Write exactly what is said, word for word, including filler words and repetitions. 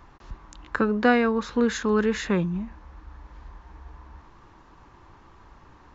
когда я услышал решение